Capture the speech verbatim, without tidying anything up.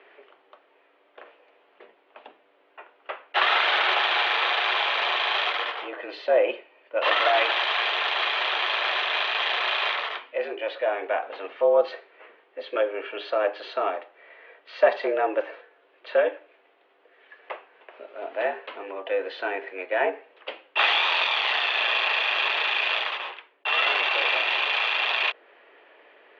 You can see that the blade isn't just going backwards and forwards, it's moving from side to side. Setting number two, put that there, and we'll do the same thing again.